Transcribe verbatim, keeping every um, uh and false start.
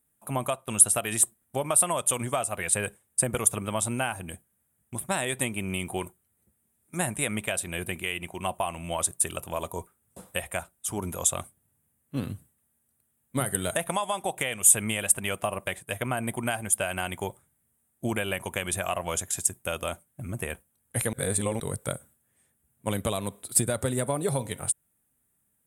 Mä oon kattonut sitä sarjaa, siis voin mä sanoa, että se on hyvä sarja se, sen perusteella, mitä mä oon sen nähnyt. Mutta mä en jotenkin niin kuin, mä en tiedä mikä siinä jotenkin ei niin kuin napannut mua sit sillä tavalla kuin ehkä suurinta osaa. Hmm. Mä kyllä. Ehkä mä oon vaan kokenut sen mielestäni jo tarpeeksi. Ehkä mä en niin kuin nähnyt sitä enää niin kuin uudelleen kokemisen arvoiseksi sitten jotain. En mä tiedä. Ehkä ei silloin ollut, että mä olin pelannut sitä peliä vaan johonkin asti.